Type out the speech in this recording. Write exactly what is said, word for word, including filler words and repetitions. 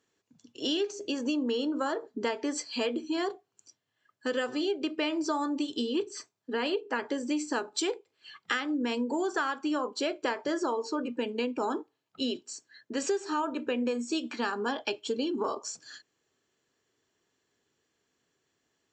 Eats is the main verb, that is head here. Ravi depends on the eats, right? That is the subject. And mangoes are the object that is also dependent on eats. This is how dependency grammar actually works.